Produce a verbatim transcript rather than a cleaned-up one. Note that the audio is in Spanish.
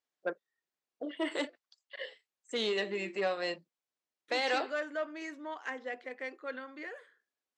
Sí, definitivamente. ¿Y Pero chimbo es lo mismo allá que acá en Colombia?